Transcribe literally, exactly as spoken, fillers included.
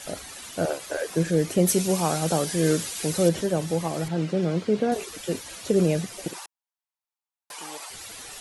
呃呃，就是天气不好，然后导致葡萄的质量不好，然后你就能推断这这个年份。